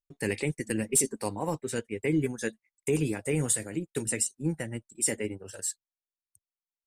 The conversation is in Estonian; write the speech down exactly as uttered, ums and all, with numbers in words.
uutele klientidele esitada oma avaldused ja tellimused Telia teenusega liitumiseks interneti iseteeninduses.